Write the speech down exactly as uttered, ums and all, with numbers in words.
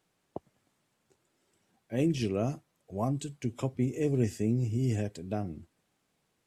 Angela wanted to copy everything he had done.